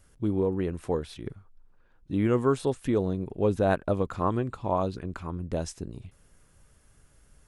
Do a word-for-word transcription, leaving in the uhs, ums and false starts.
we will reinforce you. The universal feeling was that of a common cause and common destiny.